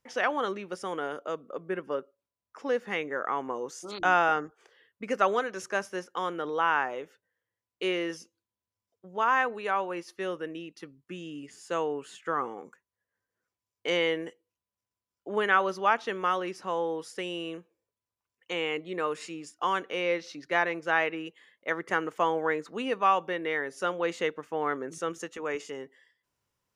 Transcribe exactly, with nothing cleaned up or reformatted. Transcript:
Actually, I want to leave us on a, a, a bit of a cliffhanger almost, Mm. um, because I want to discuss this on the live. Is why we always feel the need to be so strong. And when I was watching Molly's whole scene, and you know she's on edge, she's got anxiety every time the phone rings. We have all been there in some way, shape, or form in some situation.